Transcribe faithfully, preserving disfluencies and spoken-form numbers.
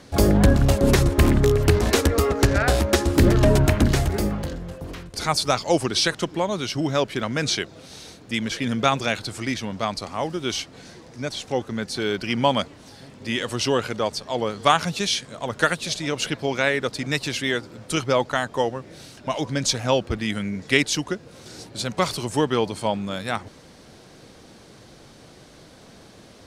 Het gaat vandaag over de sectorplannen. Dus hoe help je nou mensen die misschien hun baan dreigen te verliezen om een baan te houden. Dus ik heb net gesproken met uh, drie mannen die ervoor zorgen dat alle wagentjes, alle karretjes die hier op Schiphol rijden, dat die netjes weer terug bij elkaar komen. Maar ook mensen helpen die hun gate zoeken. Er zijn prachtige voorbeelden van uh, ja,